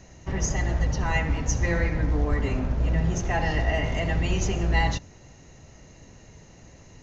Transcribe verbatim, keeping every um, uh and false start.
percent of the time, it's very rewarding. You know, he's got a, a, an amazing imagination.